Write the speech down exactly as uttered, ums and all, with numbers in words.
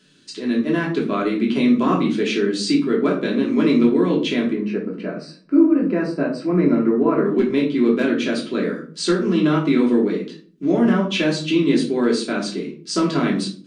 in an inactive body became Bobby Fischer's secret weapon and winning the World Championship of Chess. Who would have guessed that swimming underwater would make you a better chess player? Certainly not the overweight, worn-out chess genius Boris Spassky. Sometimes,